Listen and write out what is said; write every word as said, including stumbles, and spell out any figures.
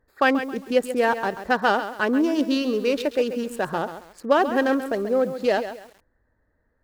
fund इत्यस्य अर्थः अन्यैः निवेशकैः सह स्वधनं संयोज्य